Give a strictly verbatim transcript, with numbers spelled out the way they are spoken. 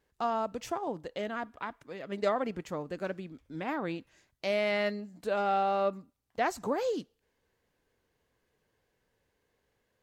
uh, betrothed. And I, I, I mean, they're already betrothed. They're going to be married. And um, that's great.